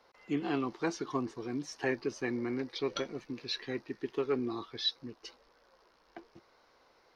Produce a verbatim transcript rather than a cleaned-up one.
In einer Pressekonferenz teilte sein Manager der Öffentlichkeit die bittere Nachricht mit.